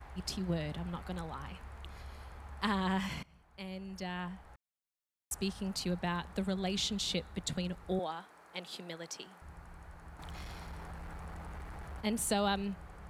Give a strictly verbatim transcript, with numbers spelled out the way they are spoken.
to your word, I'm not going to lie. Uh, and uh, speaking to you about the relationship between awe and humility. And so um,